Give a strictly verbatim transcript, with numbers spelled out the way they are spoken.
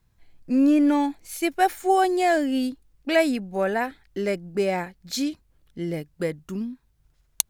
Nyinɔ si ƒe fuwo nye ʋi kple yibɔ la le gbea dzi le gbe ɖum.